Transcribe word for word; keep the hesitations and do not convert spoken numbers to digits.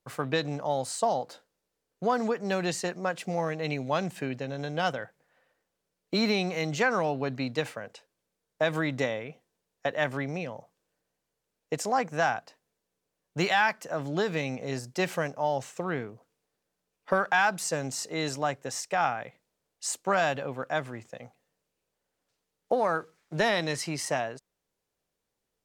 or forbidden all salt, one wouldn't notice it much more in any one food than in another. Eating in general would be different, every day, at every meal. It's like that. The act of living is different all through. Her absence is like the sky, spread over everything. Or then, as he says,